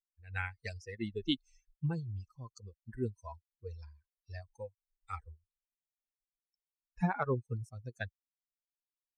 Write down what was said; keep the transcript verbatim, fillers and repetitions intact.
นานาอย่างเสรีโดยที่ไม่มีข้อกำหนดเรื่องของเวลาแล้วก็อารมณ์ถ้าอารมณ์คนฟังต้องการ